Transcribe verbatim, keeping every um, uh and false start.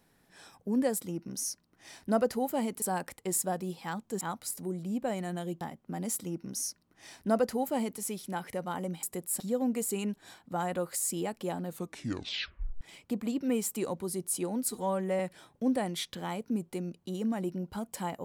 Und des Lebens. Norbert Hofer hätte gesagt, es war die Härte des Herbst wohl lieber in einer Zeit meines Lebens. Norbert Hofer hätte sich nach der Wahl im Herbst der Regierung gesehen, war er doch sehr gerne Verkehrs. Geblieben ist die Oppositionsrolle und ein Streit mit dem ehemaligen Parteiobmann.